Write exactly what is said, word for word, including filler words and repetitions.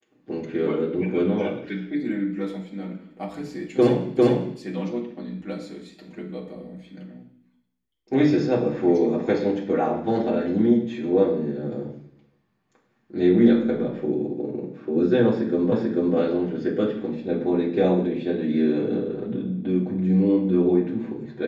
Donc, Ouais, euh, donc ouais, non. j'aurais peut-être pris les mêmes places en finale. Après, c'est, tu vois, c'est, Comment, c'est, comment? c'est dangereux de prendre une place euh, si ton club va pas en finale, hein. Oui, c'est ça. Bah, faut... Après, sinon, tu peux la revendre à la limite, tu vois. Mais, euh, mais oui, après, bah, faut, faut oser, hein. C'est comme, bah, c'est comme par exemple, je sais pas, tu prends une finale pour l'écart ou demi-finale de, Ligue- euh, de, de Coupe du Monde, d'Euro et tout. Faut espérer